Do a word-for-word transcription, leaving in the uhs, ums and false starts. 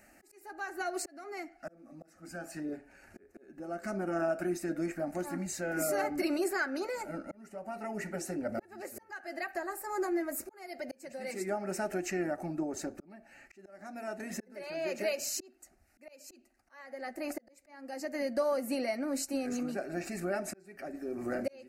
Știi să bați la ușă, domne? Mă scuzați, de la camera trei sute doisprezece am fost trimis să... Să trimis la mine? Nu știu, a patra ușă pe stânga mea. Pe stânga, pe dreapta, lasă-mă, domne, mă spune repede ce dorești. Eu am lăsat o cerere acum două săptămâni și de la camera trei sute doisprezece... Greșit, greșit. Aia de la trei sute doisprezece angajate de două zile, nu știe nimic. Să știți, voiam să zic, adică voiam... De